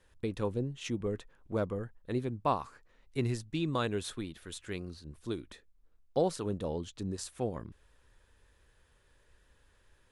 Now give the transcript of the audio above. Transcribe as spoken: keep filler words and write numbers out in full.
Beethoven, Schubert, Weber, and even Bach in his B minor suite for strings and flute also indulged in this form.